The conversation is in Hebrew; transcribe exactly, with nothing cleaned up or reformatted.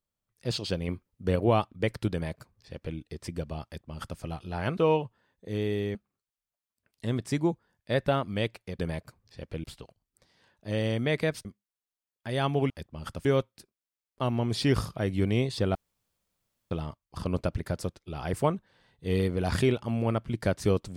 עשר שנים, באירוע Back to the Mac, שאפל הציגה בה את מערכת הפעלה ליון, סטור, אה, הם הציגו את ה-Mac App Mac, שאפל סטור. אה, Mac Apps היה אמור את מערכת הפעלות הממשיך ההגיוני של החנות האפליקציות לאייפון, אה, ולהכיל המון אפליקציות